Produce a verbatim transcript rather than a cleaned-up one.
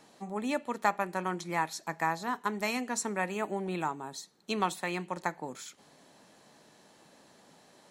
Quan volia portar pantalons llargs a casa em deien que semblaria un milhomes i me'ls feien portar curts.